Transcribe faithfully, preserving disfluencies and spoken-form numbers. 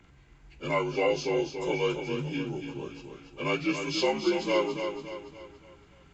and I was also collecting hero plates. And I just, for some reason, I was